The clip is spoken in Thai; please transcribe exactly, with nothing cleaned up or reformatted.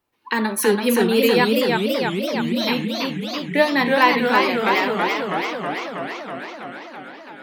อ่านหนังสือพิมพ์วันนี้หรือยังเรื่องนั้นกลายเป็นข่าวใหญ่ไปแล้ว